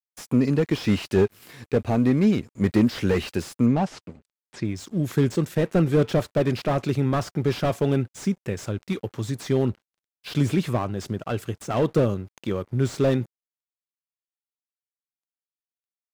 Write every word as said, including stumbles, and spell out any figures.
in der Geschichte der Pandemie mit den schlechtesten Masken. C S U-Filz- und Vetternwirtschaft bei den staatlichen Maskenbeschaffungen sieht deshalb die Opposition. Schließlich waren es mit Alfred Sauter und Georg Nüßlein